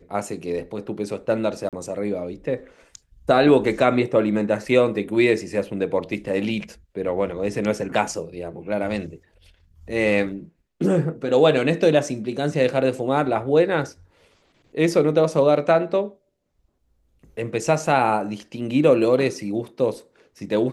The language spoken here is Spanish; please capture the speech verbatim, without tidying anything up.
hace que después tu peso estándar sea más arriba, ¿viste? Salvo que cambies tu alimentación, te cuides y seas un deportista de elite, pero bueno, ese no es el caso, digamos, claramente. Eh, pero bueno, en esto de las implicancias de dejar de fumar, las buenas, eso no te vas a ahogar tanto, empezás a distinguir olores y gustos. Si te gusta